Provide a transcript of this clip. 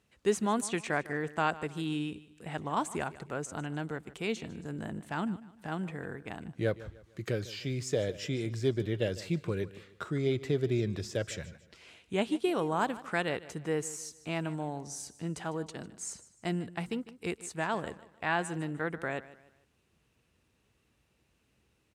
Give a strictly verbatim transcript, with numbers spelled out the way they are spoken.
This monster trucker thought that he had lost the octopus on a number of occasions and then found found her again. Yep, because she said she exhibited, as he put it, creativity and deception. Yeah, he gave a lot of credit to this animal's intelligence, and I think it's valid as an invertebrate.